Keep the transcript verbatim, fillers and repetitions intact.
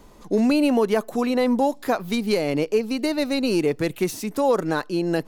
Un minimo di acquolina in bocca vi viene e vi deve venire, perché si torna in